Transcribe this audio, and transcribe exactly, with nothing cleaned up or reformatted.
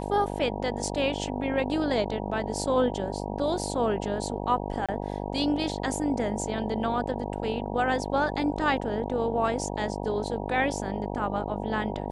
forfeit that the state should be regulated by the soldiers. Those soldiers who upheld the English ascendancy on the north of the Tweed were as well entitled to a voice as those who garrisoned the Tower of London.